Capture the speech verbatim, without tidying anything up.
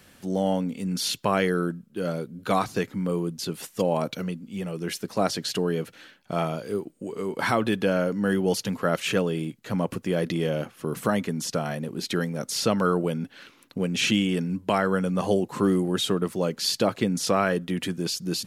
long inspired uh, Gothic modes of thought. I mean, you know, there's the classic story of uh, how did uh, Mary Wollstonecraft Shelley come up with the idea for Frankenstein? It was during that summer when when she and Byron and the whole crew were sort of like stuck inside due to this this